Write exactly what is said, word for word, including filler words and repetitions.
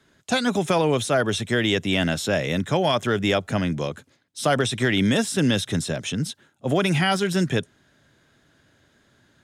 Technical Fellow of Cybersecurity at the N S A and co-author of the upcoming book, Cybersecurity Myths and Misconceptions, Avoiding Hazards and Pitfalls.